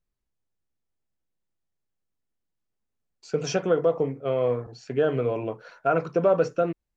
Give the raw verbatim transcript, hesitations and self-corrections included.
بس انت شكلك بقى كنت اه بس جامد والله. انا كنت بقى بستنى